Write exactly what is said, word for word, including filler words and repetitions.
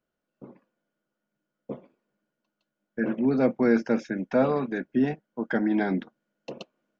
El Buda puede estar sentado, de pie o caminando.